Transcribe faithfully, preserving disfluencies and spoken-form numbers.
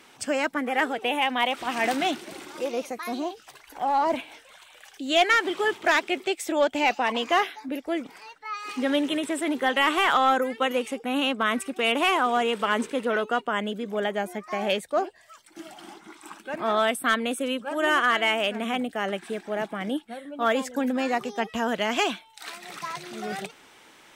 छोया पंदेरा होते हैं हमारे पहाड़ों में, ये देख सकते हैं। और ये ना बिल्कुल प्राकृतिक स्रोत है पानी का, बिल्कुल जमीन के नीचे से निकल रहा है। और ऊपर देख सकते हैं बांज के पेड़ है, और ये बांज के जोड़ों का पानी भी बोला जा सकता है इसको। और सामने से भी पूरा आ रहा है, नहर निकाल रखी है पूरा पानी, और इस कुंड में जाके इकट्ठा हो रहा है।